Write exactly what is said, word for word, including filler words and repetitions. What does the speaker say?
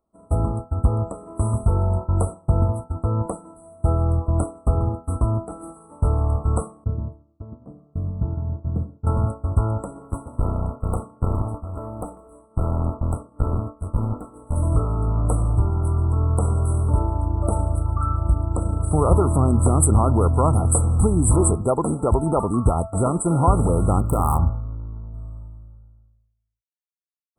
For other fine Johnson Hardware products, please visit w w w dot johnson hardware dot com.